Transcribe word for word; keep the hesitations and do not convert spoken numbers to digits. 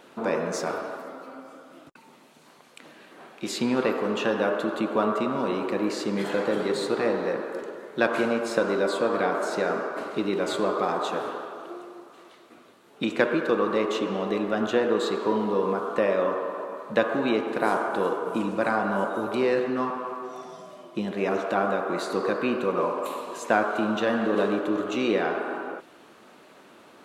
Pensa. Il Signore conceda a tutti quanti noi, carissimi fratelli e sorelle, la pienezza della sua grazia e della sua pace. Il capitolo decimo del Vangelo secondo Matteo, da cui è tratto il brano odierno, in realtà da questo capitolo sta attingendo la liturgia